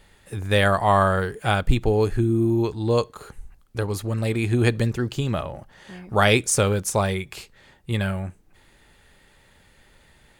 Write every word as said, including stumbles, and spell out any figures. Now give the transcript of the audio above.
There are uh, people who look, there was one lady who had been through chemo, right? right? So it's like, you know,